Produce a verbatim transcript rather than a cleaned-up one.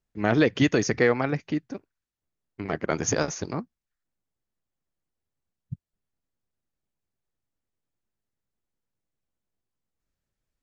Más le quito, dice que yo más les quito, más grande se hace, ¿no?